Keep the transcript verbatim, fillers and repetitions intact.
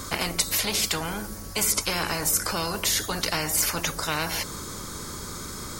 Entpflichtung ist er als Coach und als Fotograf